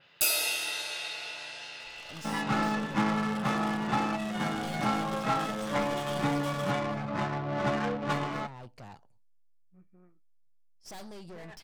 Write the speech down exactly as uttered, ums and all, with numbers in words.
I go. Mm-hmm. Suddenly you're yeah.